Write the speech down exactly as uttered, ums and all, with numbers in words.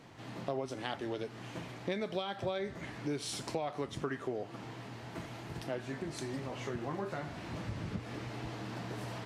I wasn't happy with it. In the black light, this clock looks pretty cool. As you can see, I'll show you one more time.